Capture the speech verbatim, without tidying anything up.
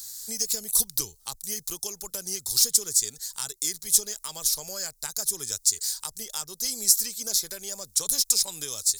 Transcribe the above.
দেখে আমি ক্ষুব্ধ। আপনি এই প্রকল্পটা নিয়ে ঘষে চলেছেন আর এর পিছনে আমার সময় আর টাকা চলে যাচ্ছে। আপনি আদতেই মিস্ত্রি কিনা সেটা নিয়ে আমার যথেষ্ট সন্দেহ আছে।